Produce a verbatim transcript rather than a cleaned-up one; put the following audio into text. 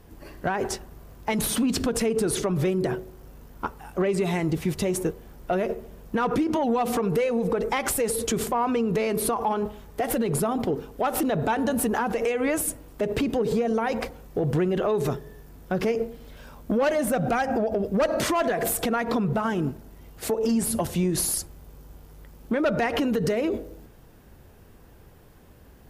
right? And sweet potatoes from Venda. Uh, raise your hand if you've tasted, okay? Now people who are from there, who've got access to farming there and so on, that's an example. What's in abundance in other areas that people here like, we'll bring it over, okay? What is about, what products can I combine for ease of use? Remember back in the day,